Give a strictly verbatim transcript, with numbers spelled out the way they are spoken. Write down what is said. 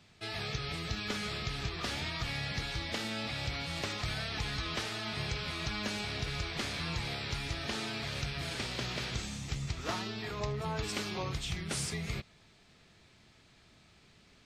Light your eyes to what you see.